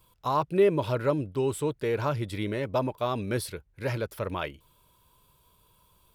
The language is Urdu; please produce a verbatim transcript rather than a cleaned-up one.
آپ نے محرم دو سو تیرہ ہجری میں بمقام مصر رحلت فرمائی۔